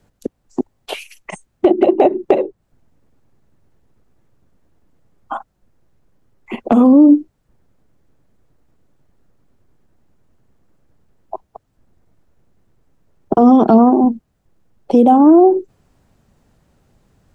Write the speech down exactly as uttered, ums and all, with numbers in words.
Ừ. ờ ờ thì đó.